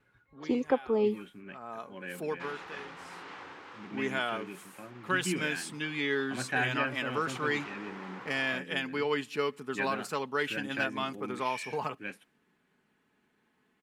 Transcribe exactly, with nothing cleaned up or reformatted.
Кілька плей. Uh, four birthdays. We have Christmas, New Year's, and our anniversary. And, and we always joke that there's a lot of celebration in that month, but there's also a lot of